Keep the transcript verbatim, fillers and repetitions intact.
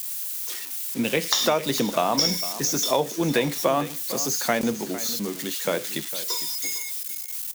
In rechtsstaatlichem Rahmen ist es auch undenkbar, dass es keine Berufsmöglichkeit gibt.